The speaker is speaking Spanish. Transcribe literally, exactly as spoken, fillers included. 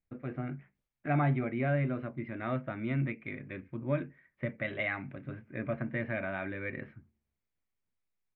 pues son la mayoría de los aficionados también de que del fútbol se pelean, pues entonces es bastante desagradable ver eso.